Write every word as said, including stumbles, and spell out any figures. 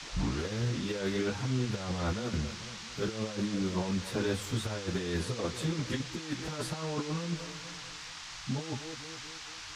이야기를 합니다만은 여러 가지 그 검찰의 수사에 대해서 지금 빅데이터 상으로는 뭐